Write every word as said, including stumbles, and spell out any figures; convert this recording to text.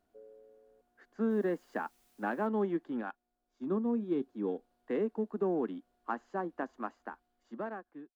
普通列車長野行きが篠ノ井駅を定刻通り発車いたしました。しばらく